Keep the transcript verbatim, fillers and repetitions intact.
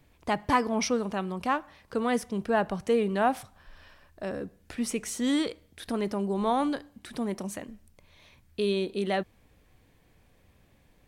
t'as pas grand-chose en termes d'encart, comment est-ce qu'on peut apporter une offre euh, plus sexy, tout en étant gourmande, tout en étant saine. Et, et là,